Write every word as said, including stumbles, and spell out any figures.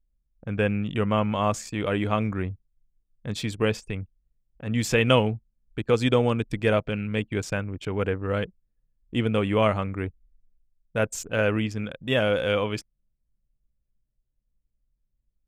and then your mom asks you, are you hungry? And she's breastfeeding, and you say no because you don't want it to get up and make you a sandwich or whatever, right? Even though you are hungry. That's a reason. Yeah, uh, obviously.